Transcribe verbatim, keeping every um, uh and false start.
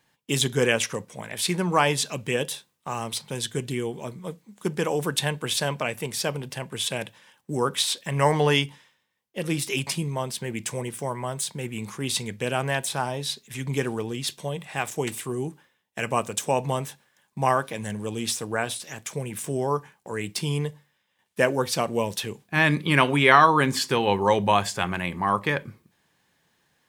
is a good escrow point. I've seen them rise a bit, um, sometimes a good deal, a, a good bit over ten percent, but I think seven to ten percent works. And normally at least eighteen months, maybe twenty-four months, maybe increasing a bit on that size. If you can get a release point halfway through at about the twelve-month mark and then release the rest at twenty-four or eighteen, that works out well too. And, you know, we are in still a robust M and A market.